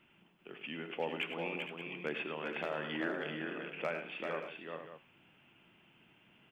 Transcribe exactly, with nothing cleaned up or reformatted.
They're few and far between. We base it on an entire year, and you're excited to see our